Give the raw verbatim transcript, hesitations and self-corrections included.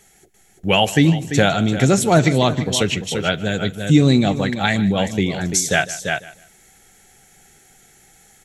wealthy, wealthy to, I mean, because that's what I think a lot of people are searching for, that, that like feeling of like, I'm wealthy, I'm set.